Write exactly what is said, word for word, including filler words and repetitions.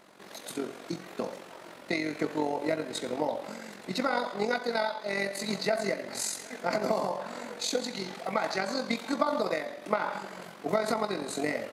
「イット」っていう曲をやるんですけども、一番苦手な、えー、次ジャズやります。あの正直、まあ、ジャズビッグバンドで、まあ、おかげさまでですね